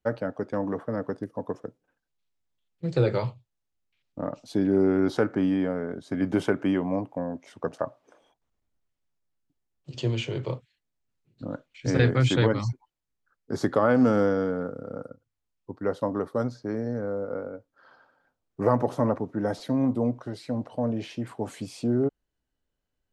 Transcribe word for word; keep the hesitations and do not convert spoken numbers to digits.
là, qui a un côté anglophone, un côté francophone. Ok, d'accord. Voilà. C'est le seul pays, euh, c'est les deux seuls pays au monde qu'on- qui sont comme ça. Ok, mais je savais pas. Ouais. Je savais Et pas, je c'est savais bon, pas. et c'est quand même, euh, population anglophone, c'est euh, vingt pour cent de la population. Donc, si on prend les chiffres officieux,